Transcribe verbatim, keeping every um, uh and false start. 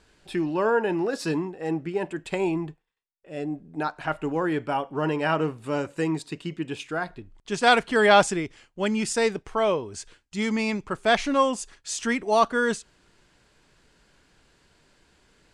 to learn and listen and be entertained and not have to worry about running out of uh, things to keep you distracted. Just out of curiosity, when you say the pros, do you mean professionals, streetwalkers?